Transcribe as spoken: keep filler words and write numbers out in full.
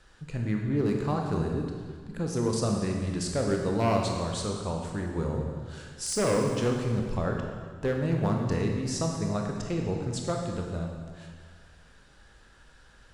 can be really calculated, because there will someday be discovered the laws of our so-called free will. So, joking apart, there may one day be something like a table constructed of them.